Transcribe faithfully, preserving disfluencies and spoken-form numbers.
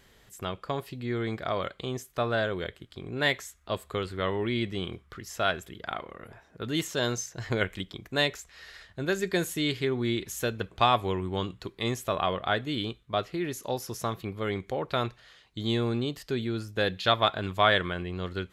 It's now configuring our installer. We are clicking next. Of course, we are reading precisely our license. We are clicking next. And as you can see here, we set the path where we want to install our I D E, but here is also something very important. You need to use the Java environment in order